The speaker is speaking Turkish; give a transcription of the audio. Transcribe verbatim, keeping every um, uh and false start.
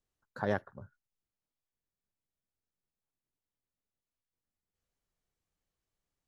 Kayak mı?